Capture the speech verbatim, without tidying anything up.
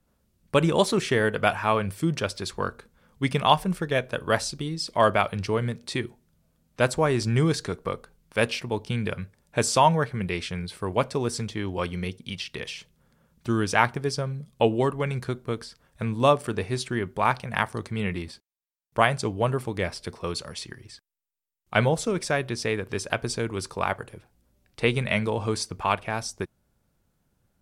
But he also shared about how in food justice work, we can often forget that recipes are about enjoyment too. That's why his newest cookbook, Vegetable Kingdom, has song recommendations for what to listen to while you make each dish. Through his activism, award-winning cookbooks, and love for the history of Black and Afro communities, Bryant's a wonderful guest to close our series. I'm also excited to say that this episode was collaborative. Tegan Engel hosts the podcast that